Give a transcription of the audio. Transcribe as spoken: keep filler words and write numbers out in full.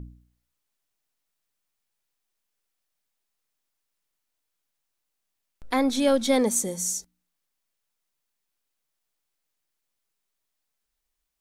Angiogenesis.